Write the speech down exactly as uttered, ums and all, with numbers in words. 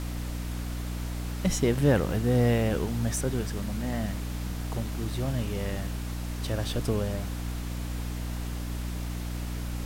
Eh sì, è vero, ed è un messaggio che secondo me, conclusione che ci ha lasciato è